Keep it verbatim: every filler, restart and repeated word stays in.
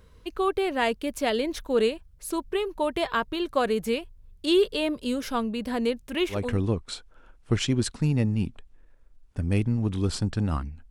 হাইকোর্টের রায়কে চ্যালেঞ্জ করে সুপ্রিম কোর্টে আপিল করে যে ইএমইউ সংবিধানের ত্রিশ অনুচ্ছেদ